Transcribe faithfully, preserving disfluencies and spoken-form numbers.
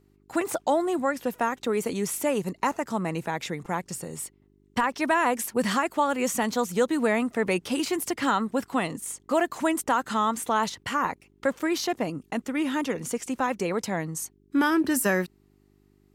Quince only works with factories that use safe and ethical manufacturing practices. Pack your bags with high-quality essentials you'll be wearing for vacations to come with Quince. Go to quince.com slash pack for free shipping and three sixty-five day returns. Mom deserves